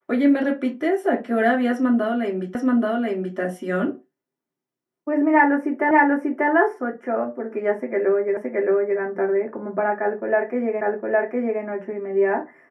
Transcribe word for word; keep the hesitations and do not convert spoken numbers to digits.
Oye, ¿me repites a qué hora habías mandado la invita- has mandado la invitación? Pues mira, lo cité, lo cité a las ocho porque ya sé que luego llega, sé que luego llegan tarde, como para calcular que lleguen, calcular que lleguen ocho y media.